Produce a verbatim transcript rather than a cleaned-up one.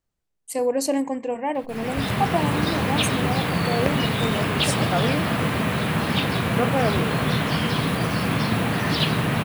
Seguro se lo encontró raro, que no le gustaba para nada, se me daba porque obviamente ya lo Bueno, hizo. está bien, no podemos ir.